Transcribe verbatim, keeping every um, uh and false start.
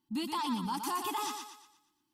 舞台の幕開けだ。